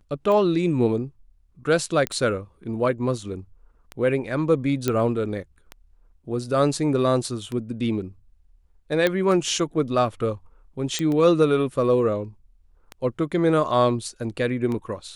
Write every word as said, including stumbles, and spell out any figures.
A tall, lean woman, dressed like Sarah in white muslin, wearing amber beads around her neck, was dancing the lances with the demon, and everyone shook with laughter when she whirled the little fellow around, or took him in her arms and carried him across.